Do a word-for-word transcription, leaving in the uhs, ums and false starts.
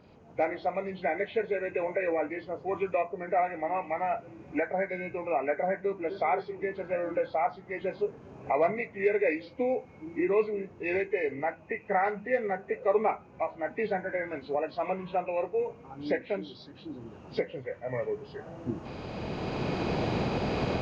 దానికి సంబంధించిన అనెక్షర్స్ ఏవైతే ఉంటాయో వాళ్ళు చేసిన ఫోర్జరీ డాక్యుమెంట్, అలాగే మన మన లెటర్ హెడ్ ఏదైతే ఉంటుందో ఆ letter head plus sir signatures ఏవైతే ఉంటాయి సార్ సిగ్నేచర్స్ అవన్నీ క్లియర్ గా ఇస్తూ ఈ రోజు ఏదైతే నట్టి Kranti and Natti Karuna of నట్టీస్ entertainments వాళ్ళకి సంబంధించినంత వరకు సెక్షన్స్ సెక్షన్స్